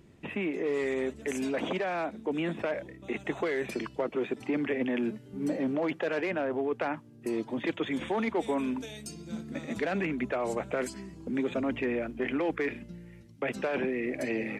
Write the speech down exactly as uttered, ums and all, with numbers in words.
Sí, eh, la gira comienza este jueves, el cuatro de septiembre, en el en Movistar Arena de Bogotá, eh, concierto sinfónico con eh, grandes invitados. Va a estar conmigo esa noche Andrés López, va a estar eh, eh,